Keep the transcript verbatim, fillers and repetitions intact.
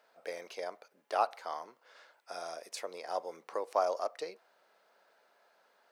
bandcamp dot com. Uh, it's from the album Profile Update.